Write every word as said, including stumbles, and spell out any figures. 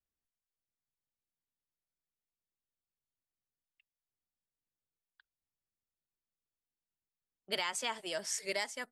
Gracias Dios, gracias